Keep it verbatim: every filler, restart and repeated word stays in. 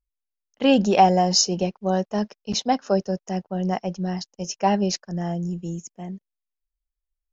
Régi ellenségek voltak, és megfojtották volna egymást egy kávéskanálnyi vízben.